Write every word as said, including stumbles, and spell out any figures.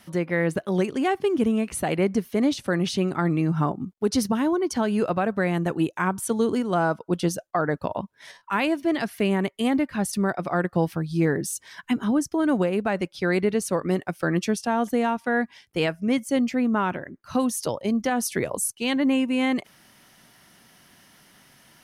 Diggers, lately I've been getting excited to finish furnishing our new home, which is why I want to tell you about a brand that we absolutely love, which is Article. I have been a fan and a customer of Article for years. I'm always blown away by the curated assortment of furniture styles they offer. They have mid-century modern, coastal, industrial, Scandinavian,